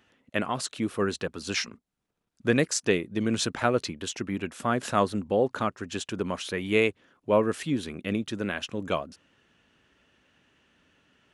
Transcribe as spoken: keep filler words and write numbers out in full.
and ask you for his deposition. The next day, the municipality distributed five thousand ball cartridges to the Marseillais while refusing any to the National Guards.